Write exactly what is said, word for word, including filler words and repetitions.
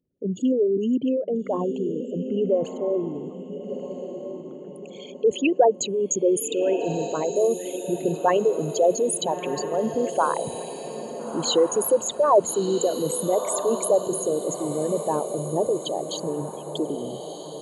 and He will lead you and guide you and be there for you. If you'd like to read today's story in your Bible, you can find it in Judges chapters one through five. Be sure to subscribe so you don't miss next week's episode as we learn about another judge named Gideon.